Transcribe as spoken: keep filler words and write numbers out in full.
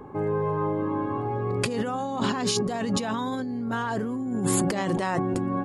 که راهش در جهان معروف گردد.